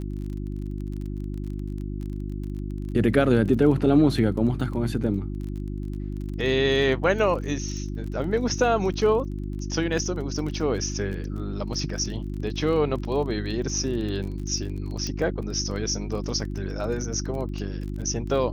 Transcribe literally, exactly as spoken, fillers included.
Y Ricardo, ¿y a ti te gusta la música? ¿Cómo estás con ese tema? Eh, bueno, es, a mí me gusta mucho, soy honesto, me gusta mucho este, la música, sí. De hecho, no puedo vivir sin, sin música cuando estoy haciendo otras actividades. Es como que me siento